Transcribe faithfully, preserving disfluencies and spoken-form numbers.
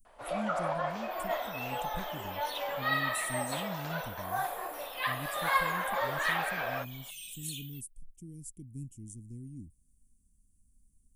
A few gentlemen took the road to Piccadilly, a road so well known today, and which recalled to authors and owners some of the most picturesque adventures of their youth.